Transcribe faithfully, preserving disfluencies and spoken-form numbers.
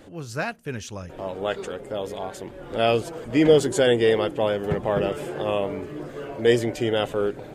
What was that finish like? Oh, electric. That was awesome. That was the most exciting game I've probably ever been a part of. Um, amazing team effort.